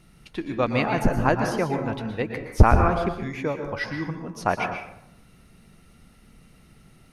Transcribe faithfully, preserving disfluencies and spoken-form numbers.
Über mehr als ein halbes Jahrhundert hinweg zahlreiche Bücher, Broschüren und Zeitschriften.